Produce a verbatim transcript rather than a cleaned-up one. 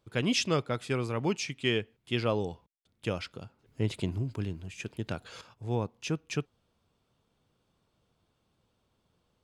Лаконично, как все разработчики, тяжело, тяжко. И они такие, ну, блин, ну что-то не так. Вот, что-то, что-то